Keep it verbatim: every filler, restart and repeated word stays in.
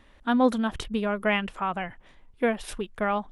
I'm old enough to be your grandfather. You're a sweet girl.